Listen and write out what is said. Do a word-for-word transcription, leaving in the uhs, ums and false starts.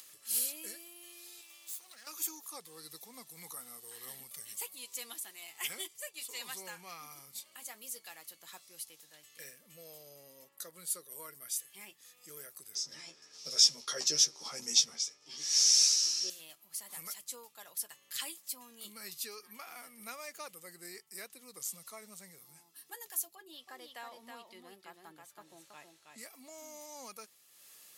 へえ。そんな役職カードだけでこんな来んのかいなと俺は思ったけど。さっき言っちゃいましたね。さっき言っちゃいました。そうそう、まあ、あ、じゃあ自らちょっと発表していただいて。ええ、もう株主総会終わりまして、はい、ようやくですね、はい、私も会長職を拝命しまして。えー、長田社長から長田会長に。まあ一応まあ名前変わっただけでやってることはそんな変わりませんけどね。まあなんかそこに行かれた思いというのは何かあったんですか今回。いやもう私